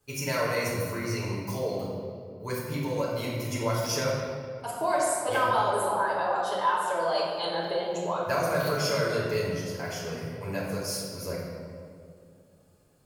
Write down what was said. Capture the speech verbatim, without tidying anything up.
eighteen-hour days in the freezing cold with people. You, did you watch the show? Of course, but yeah. Not while it was live. I watched it after, like, in a binge watch. That was my first show I really binged, actually, when Netflix was like